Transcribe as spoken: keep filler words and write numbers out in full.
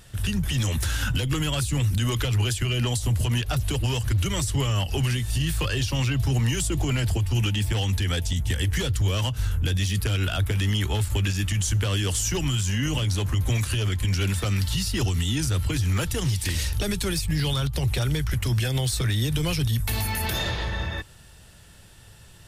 Pinon. L'agglomération du Bocage-Bressuret lance son premier after-work demain soir. Objectif, échanger pour mieux se connaître autour de différentes thématiques. Et puis à Thouars, la Digital Academy offre des études supérieures sur mesure. Exemple concret avec une jeune femme qui s'y est remise après une maternité. La météo à l'issue du journal, temps calme et plutôt bien ensoleillé demain jeudi.